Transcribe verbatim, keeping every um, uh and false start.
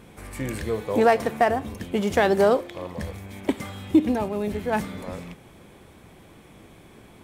Choose goat. You like the feta? Did you try the goat? I'm not. You're not willing to try? I'm not.